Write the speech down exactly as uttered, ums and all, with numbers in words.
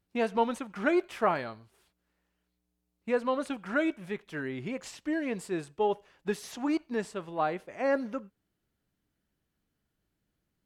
He has moments of great triumph. He has moments of great victory. He experiences both the sweetness of life and the